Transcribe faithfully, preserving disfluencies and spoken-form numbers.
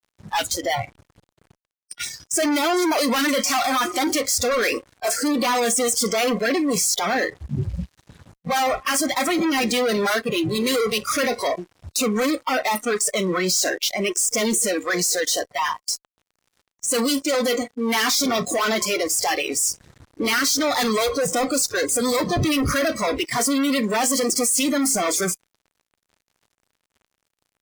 of today. So knowing that we wanted to tell an authentic story of who Dallas is today, where did we start? Well, as with everything I do in marketing, we knew it would be critical to root our efforts in research, and extensive research at that. So we fielded national quantitative studies, national and local focus groups, and local being critical because we needed residents to see themselves